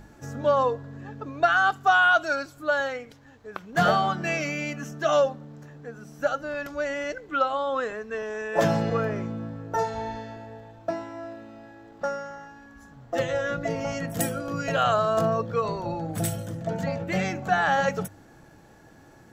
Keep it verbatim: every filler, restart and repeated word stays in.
Smoke my father's flames. There's no need to stoke. There's a southern wind blowing this way. So damn me to it all go. They did back.